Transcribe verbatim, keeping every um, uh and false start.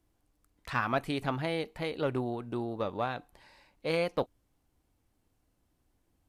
ถามมาทีทำให้ให้เราดูดูแบบว่าเอ๊ะตก